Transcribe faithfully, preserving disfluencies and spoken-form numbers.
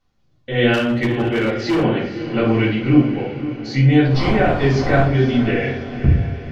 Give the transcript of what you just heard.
È anche cooperazione, lavoro di gruppo, sinergia e scambio di idee.